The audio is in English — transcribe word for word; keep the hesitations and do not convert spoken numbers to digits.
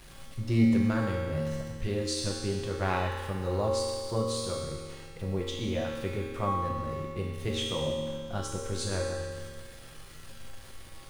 Indeed, the Manu myth appears to have been derived from the lost flood story in which Ea figured prominently in fish form as the preserver.